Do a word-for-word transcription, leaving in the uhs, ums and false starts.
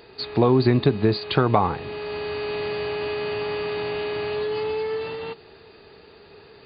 flows into this turbine.